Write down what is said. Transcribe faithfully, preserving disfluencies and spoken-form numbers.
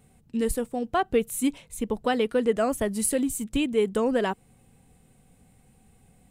ne se font pas petits. C'est pourquoi l'école de danse a dû solliciter des dons de la